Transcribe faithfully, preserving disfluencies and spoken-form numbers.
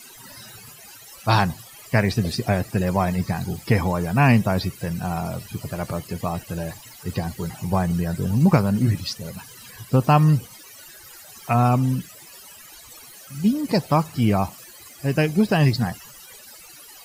vähän kärjistetysti ajattelee vain ikään kuin kehoa ja näin, tai sitten ää, psykoterapeutti, joka ajattelee ikään kuin vain mielenterveyden. Mukaan tämän yhdistelmä. Tota, ähm, minkä takia, tai kysytään ensiksi näin,